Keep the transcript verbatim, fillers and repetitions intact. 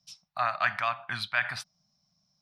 uh, I got Uzbekistan.